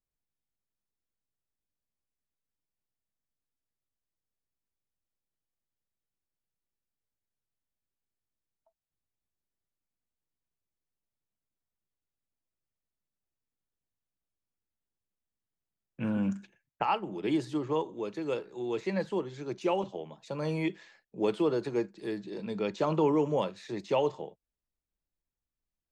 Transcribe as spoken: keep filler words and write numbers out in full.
嗯，打卤的意思就是说我这个我现在做的是个浇头嘛，相当于我做的这个呃呃那个豇豆肉末是浇头。